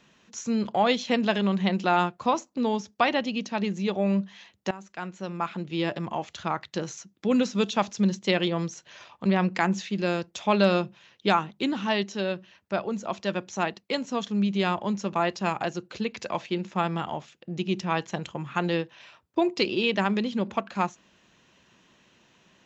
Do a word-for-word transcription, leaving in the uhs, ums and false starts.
Nutzen euch Händlerinnen und Händler kostenlos bei der Digitalisierung. Das Ganze machen wir im Auftrag des Bundeswirtschaftsministeriums und wir haben ganz viele tolle, ja, Inhalte bei uns auf der Website, in Social Media und so weiter. Also klickt auf jeden Fall mal auf digitalzentrumhandel punkt de. Da haben wir nicht nur Podcasts,